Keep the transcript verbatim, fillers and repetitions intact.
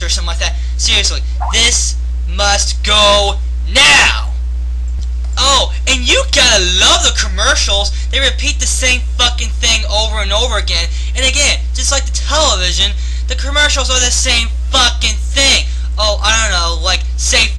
or something like that. Seriously, this must go now. Oh, and you gotta love the commercials. They repeat the same fucking thing over and over again. And again, just like the television, the commercials are the same fucking thing. Oh, I don't know, like, say